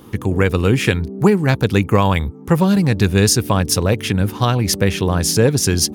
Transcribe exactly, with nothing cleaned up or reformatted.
technological revolution, we're rapidly growing, providing a diversified selection of highly specialized services